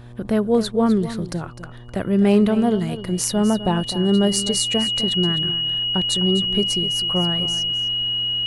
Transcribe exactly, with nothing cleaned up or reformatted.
But there was one little duck that remained on the lake and swam about in the most distracted manner, uttering piteous cries.